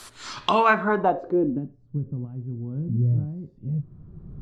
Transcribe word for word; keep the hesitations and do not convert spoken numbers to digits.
Oh, I've heard that's good. That's with Elijah Wood, yes. right? Yes.